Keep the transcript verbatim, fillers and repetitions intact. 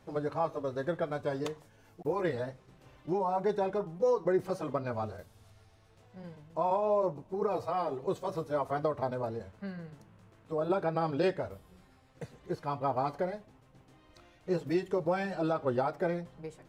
तो मुझे खास तौर पर जिक्र करना चाहिए, हो रहे हैं वो आगे चलकर बहुत बड़ी फसल बनने वाला है और पूरा साल उस फसल से आप फायदा उठाने वाले हैं। तो अल्लाह का नाम लेकर इस काम का आगाज करें, इस बीज को बोएं, अल्लाह को याद करें। बेशक